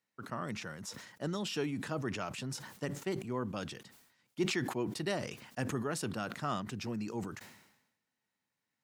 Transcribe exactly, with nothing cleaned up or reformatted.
for car insurance, and they'll show you coverage options that fit your budget. Get your quote today at Progressive dot com to join the over